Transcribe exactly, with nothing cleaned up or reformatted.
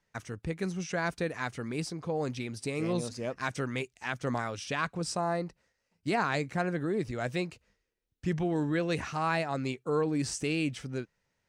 After Pickens was drafted, after Mason Cole and James Daniels, Daniels yep. after Ma- after Miles Jack was signed. Yeah, I kind of agree with you. I think people were really high on the early stage for the